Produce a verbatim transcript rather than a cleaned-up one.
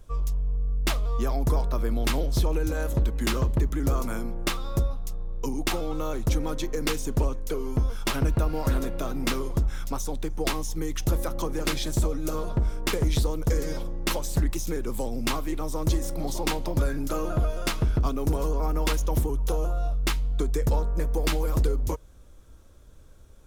Hier encore t'avais mon nom sur les lèvres, depuis l'aube t'es plus la même. Où qu'on aille, tu m'as dit aimer c'est pas tout. Rien n'est à moi, rien n'est à nous. Ma santé pour un smic, j'préfère crever riche et solo. Beige zone air, cross celui qui se met devant. Ma vie dans un disque, mon son dans ton bendo. À nos morts, à nos restes en photo. De tes hôtes nés pour mourir de beau.